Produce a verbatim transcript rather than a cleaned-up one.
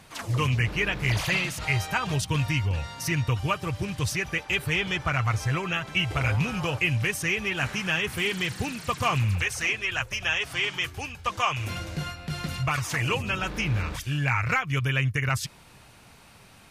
Donde quiera que estés, estamos contigo. ciento cuatro punto siete F M para Barcelona y para el mundo en b c n latina f m punto com. b c n latina f m punto com. Barcelona Latina, la radio de la integración.